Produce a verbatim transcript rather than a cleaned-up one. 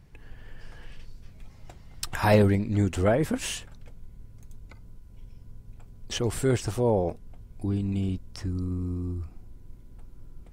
hiring new drivers. So first of all we need to